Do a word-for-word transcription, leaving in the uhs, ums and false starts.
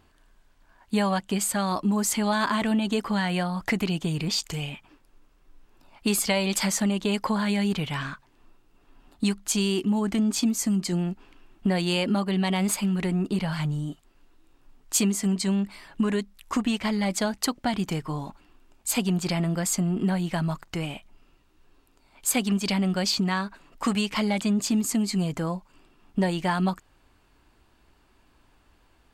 여호와께서 모세와 아론에게 고하여 그들에게 이르시되 이스라엘 자손에게 고하여 이르라. 육지 모든 짐승 중 너희의 먹을 만한 생물은 이러하니 짐승 중 무릇 굽이 갈라져 쪽발이 되고 새김질하는 것은 너희가 먹되 새김질하는 것이나 굽이 갈라진 짐승 중에도 너희가 먹